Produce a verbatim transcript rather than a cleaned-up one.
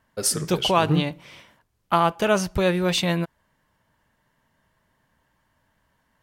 Dokładnie. Mhm. A teraz pojawiła się